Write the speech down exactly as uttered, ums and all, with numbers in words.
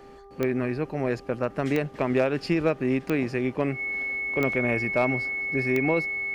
Nos hizo como despertar también, cambiar el chip rapidito y seguir con, con lo que necesitábamos. Decidimos